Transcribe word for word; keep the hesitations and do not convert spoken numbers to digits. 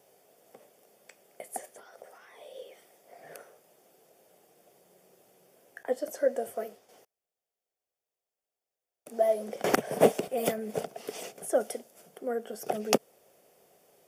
It's a thug life. I just heard this like bang, and so to, we're just gonna be